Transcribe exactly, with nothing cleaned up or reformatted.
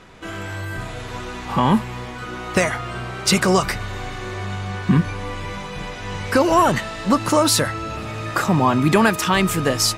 Huh? There. Take a look. Hmm? Go on. Look closer. Come on, we don't have time for this.